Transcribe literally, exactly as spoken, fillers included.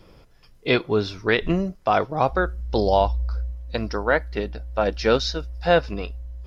It was written by Robert Bloch and directed by Joseph Pevney.